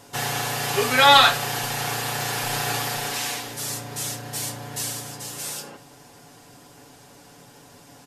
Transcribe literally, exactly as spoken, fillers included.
Moving on.